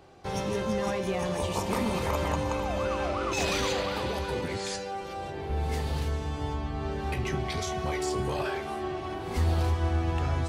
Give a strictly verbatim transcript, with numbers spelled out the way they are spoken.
You have no idea how much you're scaring me right now. And you just might survive. Guys,